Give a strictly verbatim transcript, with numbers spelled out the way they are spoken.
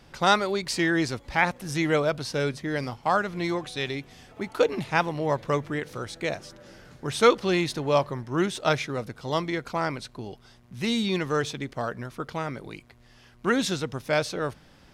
Climate Week series of Path to Zero episodes here in the heart of New York City. We couldn't have a more appropriate first guest. We're so pleased to welcome Bruce Usher of the Columbia Climate School, the university partner for Climate Week. Bruce is a professor of